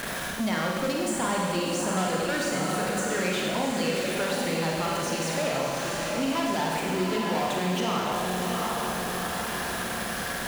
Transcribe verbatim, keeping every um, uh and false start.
Now, putting aside the some other person for consideration only if the first three hypotheses fail, we have left Reuben, Walter, and John.